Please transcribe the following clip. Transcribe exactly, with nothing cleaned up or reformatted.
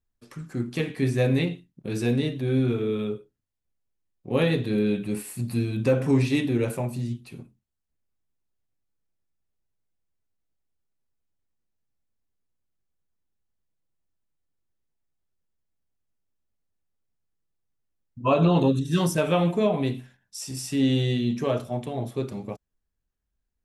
plus que quelques années, euh, années de, euh, ouais, de, de, f- de- d'apogée de la forme physique, tu vois. Bah non, dans dix ans, ça va encore, mais c'est, c'est- tu vois, à trente ans, en soi, t'es encore